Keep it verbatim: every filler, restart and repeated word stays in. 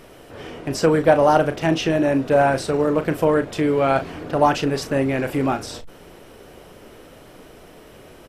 And so we've got a lot of attention, and uh, so we're looking forward to, uh, to launching this thing in a few months.